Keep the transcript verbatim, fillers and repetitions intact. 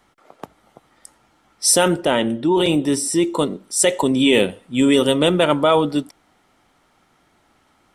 Sometime during the second second year, you will remember about it.